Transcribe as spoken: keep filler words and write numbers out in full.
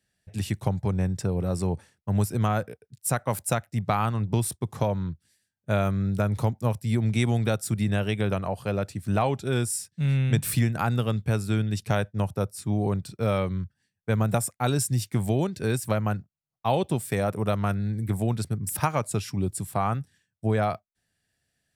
Komponente oder so. Man muss immer zack auf zack die Bahn und Bus bekommen. Ähm, dann kommt noch die Umgebung dazu, die in der Regel dann auch relativ laut ist, mm. mit vielen anderen Persönlichkeiten noch dazu. Und ähm, wenn man das alles nicht gewohnt ist, weil man Auto fährt oder man gewohnt ist, mit dem Fahrrad zur Schule zu fahren, wo ja